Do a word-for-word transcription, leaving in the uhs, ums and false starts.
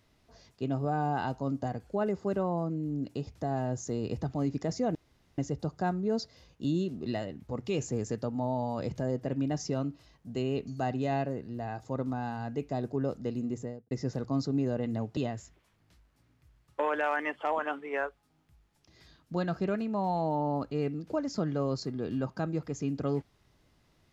que nos va a contar cuáles fueron estas, eh, estas modificaciones, estos cambios y la, por qué se, se tomó esta determinación de variar la forma de cálculo del índice de precios al consumidor en Neuquén. Hola Vanessa, buenos días. Bueno, Jerónimo, eh, ¿cuáles son los, los cambios que se introdujeron